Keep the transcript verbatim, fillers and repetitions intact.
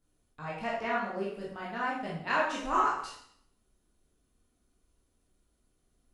I cut down the leaf with my knife and out she popped.